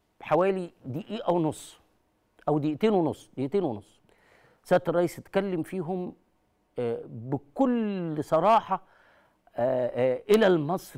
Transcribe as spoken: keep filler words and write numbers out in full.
حوالي دقيقة ونص أو دقيقتين ونص دقيقتين ونص سيادة الرئيس اتكلم فيهم بكل صراحة إلى المصري